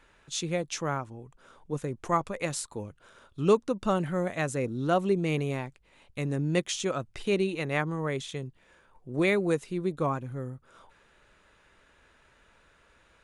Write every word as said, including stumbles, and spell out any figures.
She had traveled with a proper escort, looked upon her as a lovely maniac, and the mixture of pity and admiration wherewith he regarded her